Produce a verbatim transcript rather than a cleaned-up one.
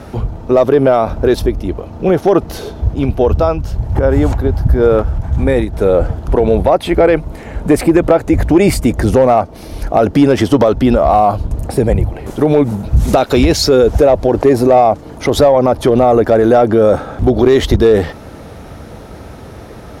la vremea respectivă. Un efort important care eu cred că merită promovat și care deschide practic turistic zona alpină și subalpină a Semenicului. Drumul, dacă e să te raportezi la șoseaua națională care leagă București de